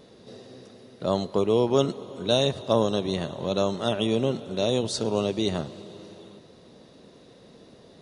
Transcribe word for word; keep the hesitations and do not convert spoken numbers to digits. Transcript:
لهم قلوب لا يفقهون بها ولهم أعين لا يبصرون بها